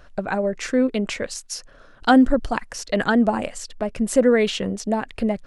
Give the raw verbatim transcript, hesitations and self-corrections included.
of our true interests, unperplexed and unbiased by considerations not connected